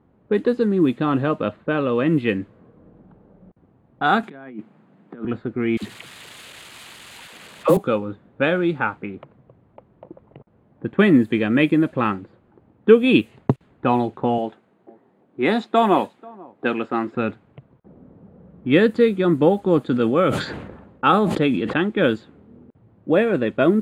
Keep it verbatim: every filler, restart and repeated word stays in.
but it doesn't mean we can't help a fellow engine. Okay, Douglas agreed. Oka was very happy. The twins began making the plans. Dougie, Donald called. Yes, Donald, Douglas answered. You take your Boko to the works. I'll take your tankers. Where are they bound